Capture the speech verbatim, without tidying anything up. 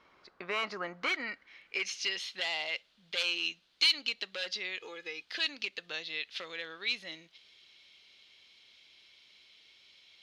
Evangeline didn't. It's just that they didn't get the budget, or they couldn't get the budget for whatever reason.